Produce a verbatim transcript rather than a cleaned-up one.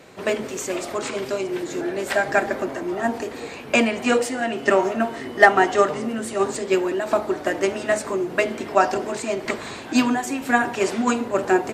veintiséis por ciento de disminución en esta carga contaminante. En el dióxido de nitrógeno, la mayor disminución se llevó en la Facultad de Minas con un veinticuatro por ciento y una cifra que es muy importante